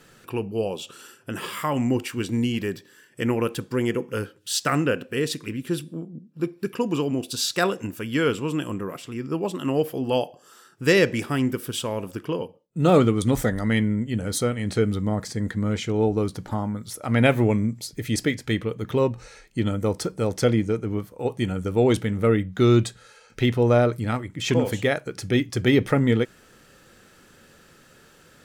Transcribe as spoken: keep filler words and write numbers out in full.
club was and how much was needed in order to bring it up to standard, basically, because the, the club was almost a skeleton for years, wasn't it, under Ashley? There wasn't an awful lot there behind the facade of the club. No, there was nothing. I mean, you know, certainly in terms of marketing, commercial, all those departments. I mean, everyone, if you speak to people at the club, you know, they'll t- they'll tell you that they were, you know, they've always been very good people there. You know, you shouldn't forget that to be to be a Premier League